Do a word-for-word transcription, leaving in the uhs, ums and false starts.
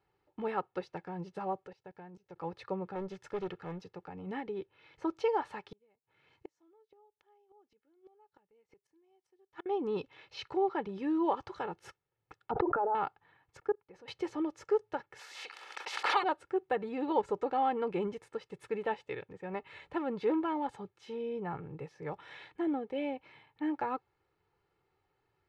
もやっとした感じ、ざわっとした感じとか落ち込む感じ、作れる感じとかになり、そっちが先で、でその状態を自分の中で説明するために思考が理由を後からつ後から作って、そしてその作った思考が作った理由を外側の現実として作り出してるんですよね。多分順番はそっちなんですよ。なのでなんか